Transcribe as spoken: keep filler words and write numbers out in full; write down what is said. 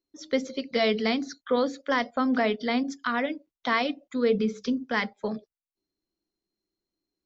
specific guidelines, cross-platform guidelines aren't tied to a distinct platform.